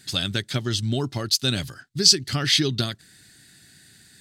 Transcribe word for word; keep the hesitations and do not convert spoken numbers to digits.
plan that covers more parts than ever. Visit CarShield dot com.